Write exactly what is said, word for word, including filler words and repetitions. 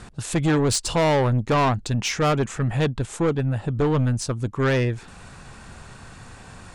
The figure was tall and gaunt and shrouded from head to foot in the habiliments of the grave.